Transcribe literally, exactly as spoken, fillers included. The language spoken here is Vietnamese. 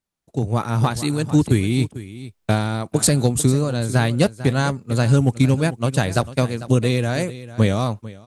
của họa họa sĩ Nguyễn Thu Thủy. À, bức tranh gốm sứ gọi là dài nhất Việt Nam, nó dài hơn một ki lô mét, nó trải dọc theo cái bờ đê đấy, mày hiểu không?